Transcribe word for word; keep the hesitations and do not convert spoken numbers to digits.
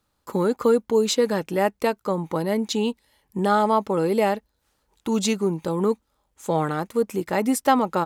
खंय खंय पयशे घातल्यात त्या कंपन्यांचीं नांवां पळयल्यार तुजी गुंतवणूक फोंडांत वतली काय दिसता म्हाका.